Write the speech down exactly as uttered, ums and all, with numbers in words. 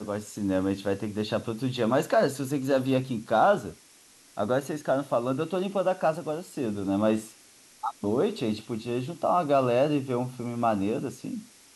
negócio de cinema, a gente vai ter que deixar para outro dia. Mas, cara, se você quiser vir aqui em casa, agora vocês ficaram falando, eu tô limpando a casa agora cedo, né? Mas à noite a gente podia juntar uma galera e ver um filme maneiro, assim.